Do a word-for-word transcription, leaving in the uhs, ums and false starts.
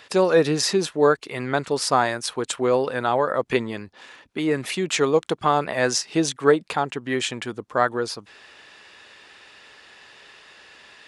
Still, it is his work in mental science which will, in our opinion, be in future looked upon as his great contribution to the progress of